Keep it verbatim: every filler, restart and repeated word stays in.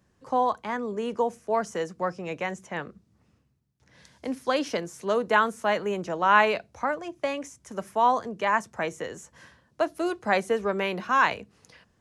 and legal forces working against him. Inflation slowed down slightly in July, partly thanks to the fall in gas prices, but food prices remained high.